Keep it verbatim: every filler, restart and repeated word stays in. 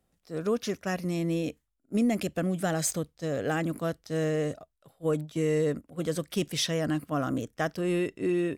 Rothschild Clara néni mindenképpen úgy választott lányokat, hogy, hogy azok képviseljenek valamit. Tehát ő, ő